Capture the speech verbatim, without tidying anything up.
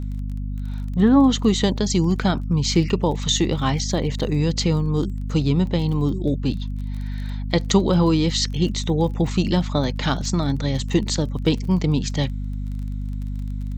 Hvidovre skulle i søndags i udkampen i Silkeborg forsøge at rejse sig efter øretæven mod, på hjemmebane mod O B. At to af H I F's helt store profiler, Frederik Carlsen og Andreas Pynt, sad på bænken det meste af